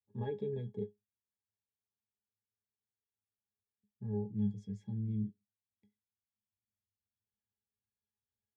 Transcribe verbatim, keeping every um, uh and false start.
マイケンがいて、もうなんかそれさんにん、